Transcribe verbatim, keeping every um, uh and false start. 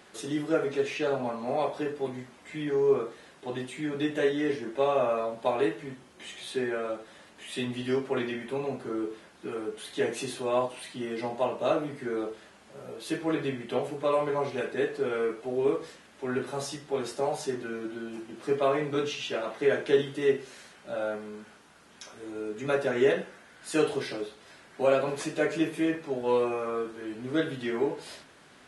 C'est livré avec la chia normalement. Après pour du tuyau, pour des tuyaux détaillés, je ne vais pas en parler puisque c'est euh, c'est une vidéo pour les débutants, donc euh, euh, tout ce qui est accessoires, tout ce qui est, j'en parle pas vu que euh, c'est pour les débutants. Il ne faut pas leur mélanger la tête. Euh, pour eux, pour le principe pour l'instant, c'est de, de, de préparer une bonne chicha. Après la qualité euh, euh, du matériel, c'est autre chose. Voilà, donc c'est à clé fait pour euh, une nouvelle vidéo.